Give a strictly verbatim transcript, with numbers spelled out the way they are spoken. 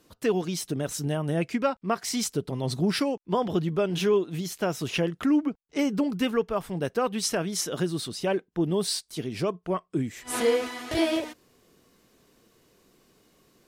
terroriste mercenaire né à Cuba, marxiste tendance Groucho, membre du Banjo Vista Social Club et donc développeur fondateur du service réseau social ponos tiret job point e u.